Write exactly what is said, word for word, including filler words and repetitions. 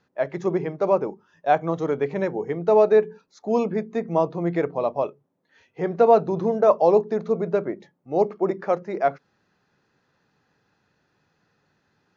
একই ছবি হেমতাবাদেও। এক নজরে দেখে নেব হেমতাবাদের স্কুল ভিত্তিক মাধ্যমিকের ফলাফল। হেমতাবাদ দুধুন্ডা অলোক তীর্থ বিদ্যাপীঠ মোট পরীক্ষার্থী এক